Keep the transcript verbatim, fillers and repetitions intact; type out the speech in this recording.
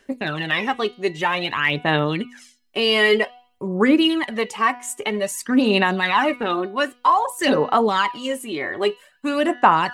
iPhone, and I have like the giant iPhone, and reading the text and the screen on my iPhone was also a lot easier. Like, who would have thought